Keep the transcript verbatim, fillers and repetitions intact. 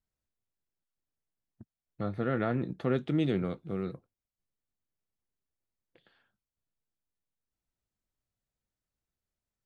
あ、それはラン、トレッドミルに乗乗るの？